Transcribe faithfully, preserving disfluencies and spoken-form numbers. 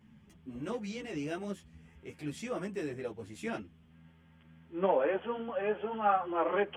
no viene, digamos, exclusivamente desde la oposición. No, es, un, es una, una red